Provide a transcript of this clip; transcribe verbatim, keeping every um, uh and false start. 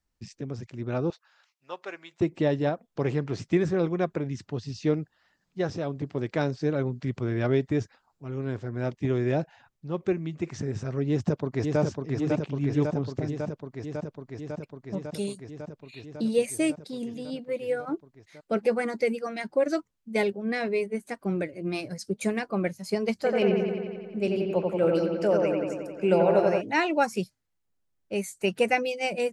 sistemas equilibrados, no permite que haya, por ejemplo, si tienes alguna predisposición, ya sea un tipo de cáncer, algún tipo de diabetes o alguna enfermedad tiroidea, no permite que se desarrolle esta porque está porque está equilibrio constante porque está porque está porque está porque está porque está y ese equilibrio, porque bueno, te digo, me acuerdo de alguna vez de esta conversación, me escuché una conversación de esto del, del hipoclorito, del cloro, de algo así, este, que también es,